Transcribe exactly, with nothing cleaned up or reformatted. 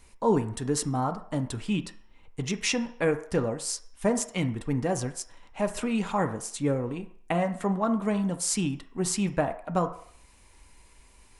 Owing to this mud and to heat, Egyptian earth tillers, fenced in between deserts, have three harvests yearly and from one grain of seed receive back about